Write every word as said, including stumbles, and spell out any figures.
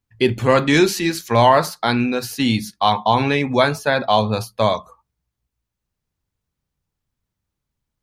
It produces flowers and seeds on only one side of the stalk.